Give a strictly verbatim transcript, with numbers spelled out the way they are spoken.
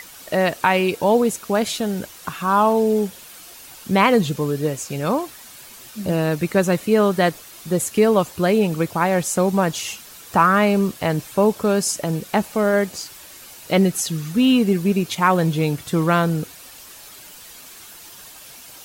uh, I always question how manageable it is, you know, uh, because I feel that the skill of playing requires so much time and focus and effort, and it's really, really challenging to run